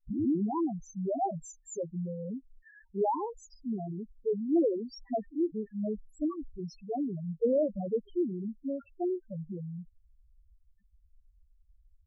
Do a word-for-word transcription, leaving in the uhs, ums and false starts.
Yes, yes, said the man. Last night the wolves have eaten our softest ram there by the tomb not far from here.